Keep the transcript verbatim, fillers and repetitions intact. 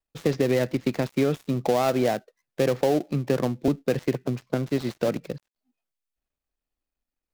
procés de beatificació s'incoà aviat, però fou interromput per circumstàncies històriques.